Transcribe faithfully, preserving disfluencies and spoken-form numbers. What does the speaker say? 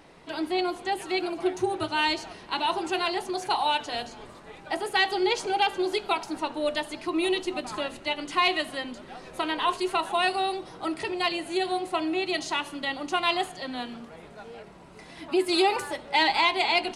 Und sehen uns deswegen im Kulturbereich, aber auch im Journalismus verortet. Es ist also nicht nur das Musikboxenverbot, das die Community betrifft, deren Teil wir sind, sondern auch die Verfolgung und Kriminalisierung von Medienschaffenden und JournalistInnen. Wie sie jüngst äh, R D L